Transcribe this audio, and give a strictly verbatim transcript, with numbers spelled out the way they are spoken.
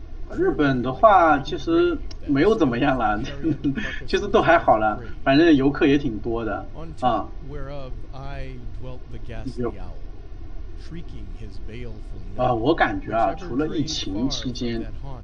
日本的话其实没有怎么样了，其实都还好了，反正游客也挺多的啊。有啊，我感觉啊，除了疫情期间。